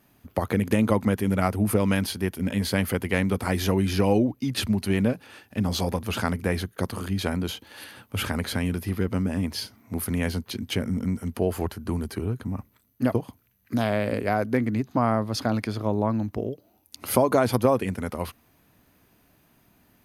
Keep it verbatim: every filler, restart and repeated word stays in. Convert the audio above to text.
pakken. En ik denk ook met inderdaad hoeveel mensen dit ineens zijn vette game, dat hij sowieso iets moet winnen. En dan zal dat waarschijnlijk deze categorie zijn. Dus waarschijnlijk zijn je het hier weer bij me eens. We hoeven niet eens een, een, een poll voor te doen natuurlijk. Maar ja. Toch? Nee, ja, ik denk het niet. Maar waarschijnlijk is er al lang een poll. Fall Guys had wel het internet over.